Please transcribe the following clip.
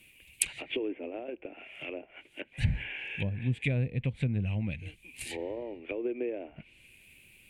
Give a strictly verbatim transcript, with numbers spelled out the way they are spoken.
Atzo bezala, eta, ara. Bo, guzkia etortzen dela, omen. Bo, gaude mea.